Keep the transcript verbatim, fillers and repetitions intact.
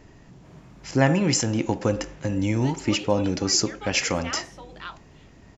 Fleming recently opened A New Fishball Noodle Soup Restaurant